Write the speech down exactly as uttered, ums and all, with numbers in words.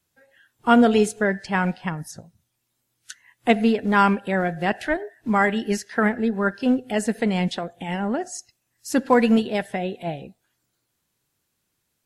on the Leesburg Town Council. A Vietnam-era veteran, Marty is currently working as a financial analyst, supporting the F A A.